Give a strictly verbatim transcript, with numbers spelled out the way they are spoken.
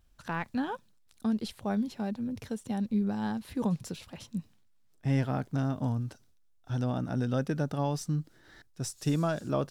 Ragnar und ich freue mich heute mit Christian über Führung zu sprechen. Hey Ragnar und hallo an alle Leute da draußen. Das Thema lautet